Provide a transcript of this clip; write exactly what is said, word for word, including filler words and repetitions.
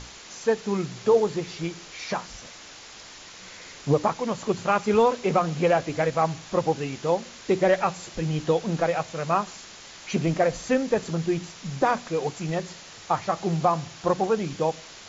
Setul douăzeci și șase. Vă fac cunoscut, fraților, Evanghelia pe care v-am propovăduit-o, pe care ați primit-o, în care ați rămas și prin care sunteți mântuiți dacă o țineți așa cum v-am propovăduit-o